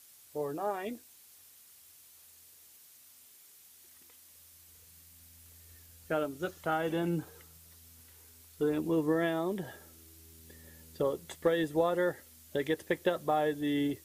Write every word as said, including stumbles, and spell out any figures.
four, nine. Got them zip tied in so they don't move around. So it sprays water that gets picked up by the